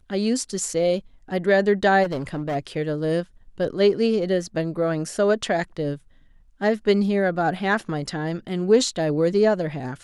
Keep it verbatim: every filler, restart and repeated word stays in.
I used to say I'd rather die than come back here to live, but lately it has been growing so attractive. I've been here about half my time and wished I were the other half.